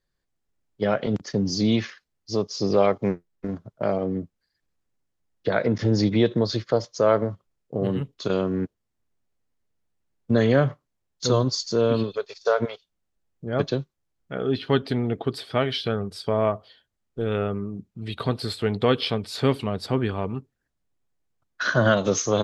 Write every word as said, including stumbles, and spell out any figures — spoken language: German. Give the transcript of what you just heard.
ja intensiv sozusagen, ähm, ja intensiviert, muss ich fast sagen. Und Mhm. ähm, naja, Ähm, sonst ähm, Ich, würde ich sagen, ich ja, bitte. äh, ich wollte dir eine kurze Frage stellen, und zwar, ähm, wie konntest du in Deutschland Surfen als Hobby haben? Haha, das war